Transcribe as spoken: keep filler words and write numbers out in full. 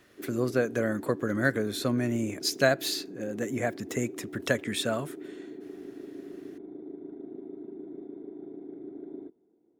For those that, that are in corporate America, there's so many steps uh, that you have to take to protect yourself.